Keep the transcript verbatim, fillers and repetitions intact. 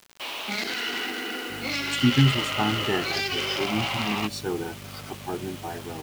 Stevens was found dead at his Bloomington, Minnesota apartment by Rowe.